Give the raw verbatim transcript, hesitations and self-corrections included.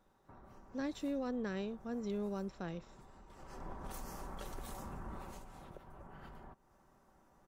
nine three one nine one zero one five.